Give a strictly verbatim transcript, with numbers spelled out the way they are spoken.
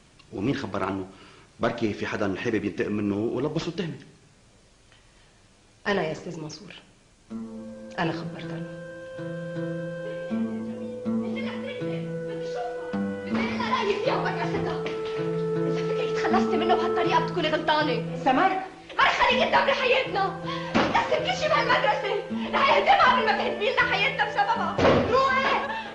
ومين خبر عنه؟ بركي في حدا حابب ينتقم منه ولبسه التهمه. انا يا استاذ منصور انا خبرت عنه. اذا فكرك تخلصتي منه بهالطريقه بتكوني غلطانه. سمر ما رح خليك تدمري حياتنا، تكسر كل شيء بهالمدرسه، رح يهدمها قبل ما تهدمي لنا حياتنا بسببها. روحي